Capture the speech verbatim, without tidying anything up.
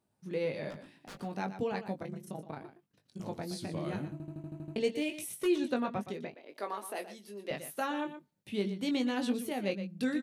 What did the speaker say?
voulait euh, être comptable pour la compagnie de son père, une oh, compagnie super. familiale. Elle était excitée justement parce que ben, elle commence sa vie d'universitaire, puis elle déménage aussi avec deux